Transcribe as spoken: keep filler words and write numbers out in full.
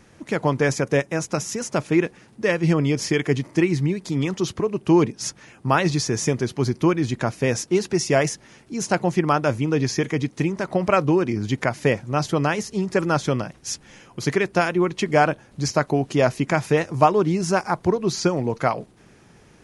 O que acontece até esta sexta-feira deve reunir cerca de três mil e quinhentos produtores, mais de sessenta expositores de cafés especiais e está confirmada a vinda de cerca de trinta compradores de café nacionais e internacionais. O secretário Ortigara destacou que a Ficafé valoriza a produção local.